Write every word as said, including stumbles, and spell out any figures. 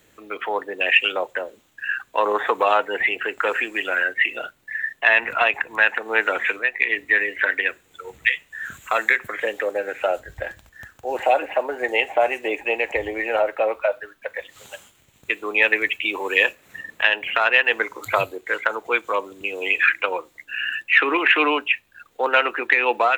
before the national lockdown, और उस ਤੋਂ ਬਾਅਦ ਅਸੀਂ ਫਿਰ ਕਰਫਿਊ ਵੀ ਲਾਇਆ ਸੀਗਾ। ਐਂਡ ਆਈ ਮੈਂ ਤੁਹਾਨੂੰ ਇਹ ਦੱਸ ਸਕਦਾ ਕਿ ਜਿਹੜੇ ਸਾਡੇ ਲੋਕ ਨੇ ਹੰਡਰਡ ਪਰਸੈਂਟ ਉਹਨਾਂ ਨੇ ਸਾਥ ਦਿੱਤਾ। ਉਹ ਸਾਰੇ ਸਮਝਦੇ ਨੇ, ਸਾਰੇ ਦੇਖਦੇ ਨੇ ਟੈਲੀਵਿਜ਼ਨ, ਹਰ ਘਰ ਘਰ ਦੇ ਵਿੱਚ ਟੈਲੀਵਿਜ਼ਨ ਹੈ ਕਿ ਦੁਨੀਆ ਦੇ ਵਿੱਚ ਕੀ ਹੋ ਰਿਹਾ, ਐਂਡ ਸਾਰਿਆਂ ਨੇ ਬਿਲਕੁਲ ਸਾਥ ਦਿੱਤਾ। ਸਾਨੂੰ ਕੋਈ ਪ੍ਰੋਬਲਮ ਨਹੀਂ ਹੋਈ ਐਟ ਆਲ। ਸ਼ੁਰੂ ਸ਼ੁਰੂ 'ਚ ਉਹਨਾਂ ਨੂੰ, ਕਿਉਂਕਿ ਉਹ ਬਾਹਰ